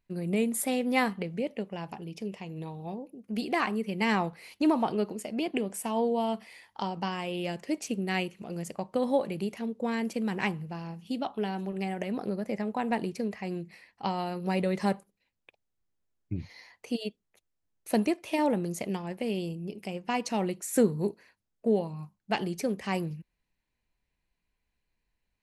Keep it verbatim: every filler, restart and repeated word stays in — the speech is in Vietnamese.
Người nên xem nha, để biết được là Vạn Lý Trường Thành nó vĩ đại như thế nào. Nhưng mà mọi người cũng sẽ biết được sau ờ, ờ, bài ờ, thuyết trình này thì mọi người sẽ có cơ hội để đi tham quan trên màn ảnh, và hy vọng là một ngày nào đấy mọi người có thể tham quan Vạn Lý Trường Thành ờ, ngoài đời thật. Ừ. Thì phần tiếp theo là mình sẽ nói về những cái vai trò lịch sử của Vạn Lý Trường Thành.